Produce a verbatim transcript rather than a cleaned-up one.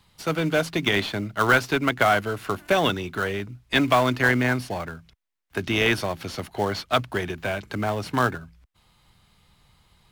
of investigation arrested MacIver for felony-grade involuntary manslaughter. The D A's office, of course, upgraded that to malice murder.